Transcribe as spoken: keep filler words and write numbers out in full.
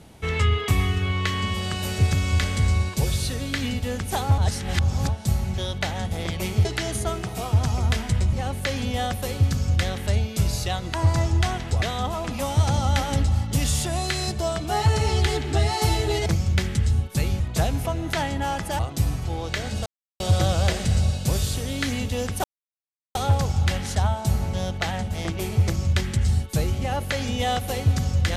我是一个擦响的白莲，这个桑花呀飞呀飞呀飞向爱那遥远。你是一朵美丽美丽的飞，绽放在那广阔的海。我是一只草原上的白莲，飞呀飞呀飞。